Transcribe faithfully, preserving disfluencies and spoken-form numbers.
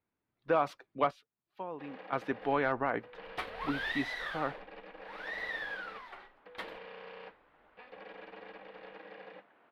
Dusk was falling as the boy arrived with his heart.